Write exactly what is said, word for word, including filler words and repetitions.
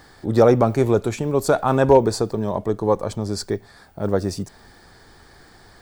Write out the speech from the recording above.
udělají banky v letošním roce, anebo by se to mělo aplikovat až na zisky dva tisíce.